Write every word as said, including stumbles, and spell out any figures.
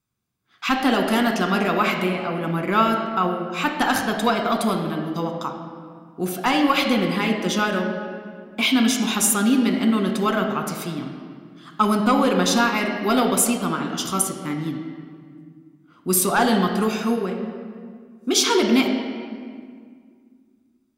حتى لو كانت لمرة واحدة أو لمرات أو حتى أخذت وقت أطول من المتوقع. وفي أي واحدة من هاي التجارب إحنا مش محصنين من إنه نتورط عاطفياً أو نطور مشاعر ولو بسيطة مع الأشخاص التانيين. والسؤال المطروح هو مش هل بنقدر